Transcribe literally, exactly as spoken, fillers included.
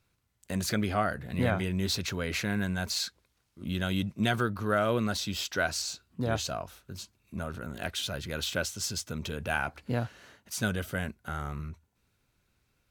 and it's going to be hard, and you're yeah. going to be in a new situation, and that's, you know, you never grow unless you stress yeah. yourself. It's no different than exercise. You got to stress the system to adapt. Yeah. It's no different. Um,